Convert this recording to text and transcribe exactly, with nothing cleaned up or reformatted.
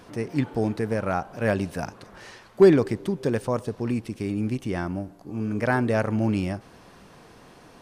il ponte verrà realizzato. Quello che tutte le forze politiche invitiamo, con grande armonia,